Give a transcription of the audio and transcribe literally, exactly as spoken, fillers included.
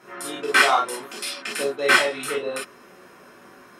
need the goggles because they heavy hitters.